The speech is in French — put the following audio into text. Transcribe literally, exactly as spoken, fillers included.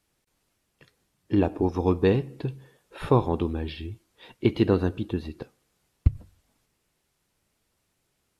La pauvre bête, fort endommagée, était dans un piteux état.